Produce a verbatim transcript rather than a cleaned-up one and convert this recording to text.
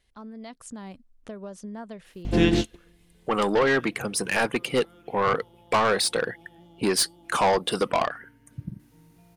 On the next night, there was another feast. When a lawyer becomes an advocate or barrister, he is called to the bar.